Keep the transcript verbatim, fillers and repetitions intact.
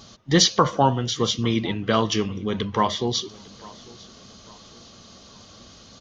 This performance was made in Belgium with the Brussels